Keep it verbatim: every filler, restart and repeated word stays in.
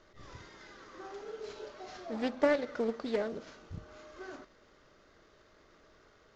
виталик лукьянов